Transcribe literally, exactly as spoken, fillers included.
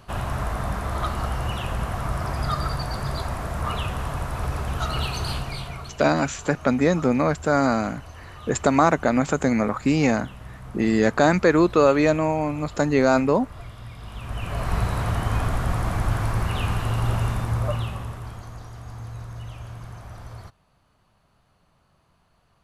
Está, se está expandiendo, ¿no? Esta, esta marca, ¿no? Esta tecnología. Y acá en Perú todavía no, no están llegando.